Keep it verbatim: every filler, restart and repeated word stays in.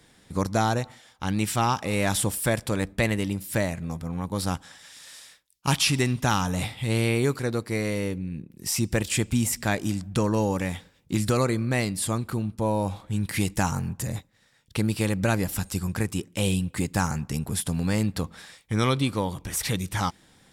ricordare, anni fa, e ha sofferto le pene dell'inferno per una cosa accidentale, e io credo che si percepisca il dolore, il dolore immenso, anche un po' inquietante, che Michele Bravi a fatti concreti è inquietante in questo momento, e non lo dico per screditare